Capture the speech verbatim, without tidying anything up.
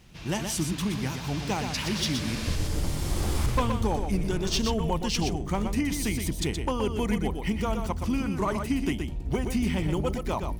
และสุนทรียะของการใช้ชีวิตบางกอกอินเตอร์เนชั่นแนลมอเตอร์โชว์ครั้งที่สี่สิบเจ็ดเปิดบริบทแห่งการขับเคลื่อนไร้ที่ติเวทีแห่งนวัตกรรม